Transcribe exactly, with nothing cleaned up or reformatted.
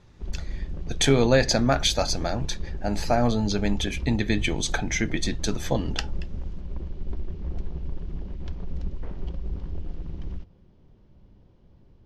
The tour later matched that amount, and thousands of individuals contributed to the fund.